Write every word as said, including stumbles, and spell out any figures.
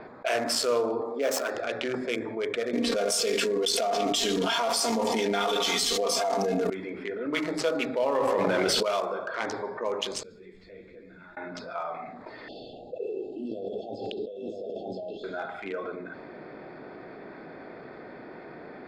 And so, yes, I, I do think we're getting to that stage where we're starting to have some of the analogies to what's happened in the reading field. And we can certainly borrow from them as well, the kinds of approaches that they've taken and um, you know, the kinds of debates that have in that field. And